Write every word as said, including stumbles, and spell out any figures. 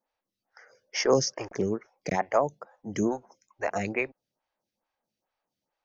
Shows include CatDog, Doug the Angry